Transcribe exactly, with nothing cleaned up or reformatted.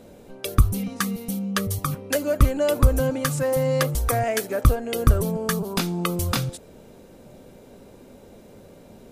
Nego di no go no me say guys got to know.